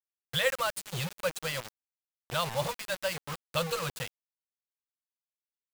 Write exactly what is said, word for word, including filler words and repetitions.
Blade మార్చి ఎందుకు మర్చిపోయావు? నా మొహం మీదంతా ఇప్పుడు దద్దులు వచ్చాయి.